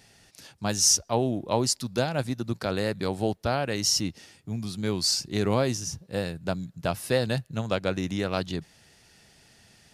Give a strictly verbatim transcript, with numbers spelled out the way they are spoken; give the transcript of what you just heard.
Mas ao, ao estudar a vida do Caleb, ao voltar a esse, um dos meus heróis é, da, da fé, né? Não da galeria lá de